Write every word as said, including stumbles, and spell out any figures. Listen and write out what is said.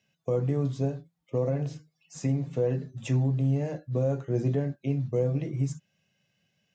Producer Lawrence Sinfeld Junior Burke resided in Beverly Hills.